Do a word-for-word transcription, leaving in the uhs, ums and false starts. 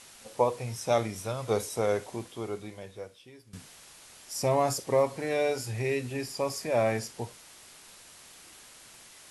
potencializando essa cultura do imediatismo são as próprias redes sociais,